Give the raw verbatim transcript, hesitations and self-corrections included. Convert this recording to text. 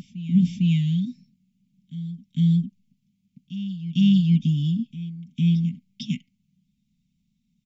Rufia, E U D, and cat.